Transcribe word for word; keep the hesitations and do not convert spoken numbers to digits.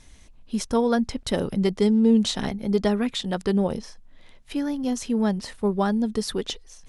He stole on tiptoe in the dim moonshine in the direction of the noise, feeling as he went for one of the switches.